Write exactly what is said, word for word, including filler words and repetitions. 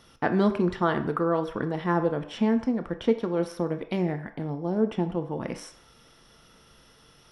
At milking time, the girls were in the habit of chanting a particular sort of air in a low, gentle voice.